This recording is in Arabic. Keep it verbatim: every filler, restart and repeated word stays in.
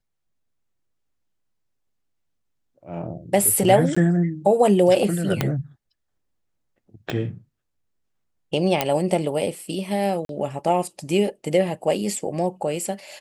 آه بس بس لو بحس يعني هو اللي مش واقف كل فيها. الألوان. أوكي. فاهمني؟ يعني لو انت اللي واقف فيها وهتعرف تدير تديرها كويس وامورك كويسه،